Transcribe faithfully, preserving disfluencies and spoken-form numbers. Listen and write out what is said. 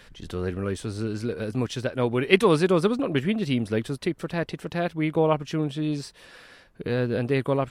Jeez, does I didn't realise it was as, as much as that. No, but it does, it does. There was nothing between the teams. Like, it was tit for tat, tit for tat. We goal opportunities, uh, and they goal